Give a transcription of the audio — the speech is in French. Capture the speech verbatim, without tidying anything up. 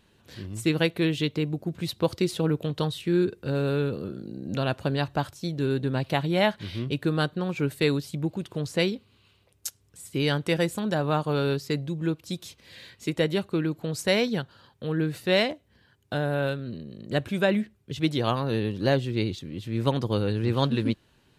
Mmh. C'est vrai que j'étais beaucoup plus portée sur le contentieux euh, dans la première partie de, de ma carrière mmh. et que maintenant, je fais aussi beaucoup de conseils. C'est intéressant d'avoir euh, cette double optique. C'est-à-dire que le conseil, on le fait... Euh, la plus-value, je vais dire. Hein, là, je vais, je vais vendre, je vais vendre le métier.